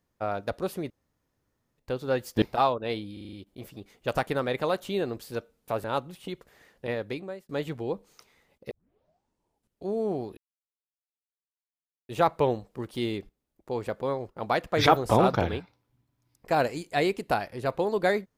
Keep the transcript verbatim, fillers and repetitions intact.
da proximidade, tanto da distrital, né, e, enfim, já tá aqui na América Latina, não precisa fazer nada do tipo, é bem mais, mais de boa. É, o Japão, porque, pô, o Japão é um baita país Japão, avançado cara. também. Cara, e, aí é que tá, o Japão é um lugar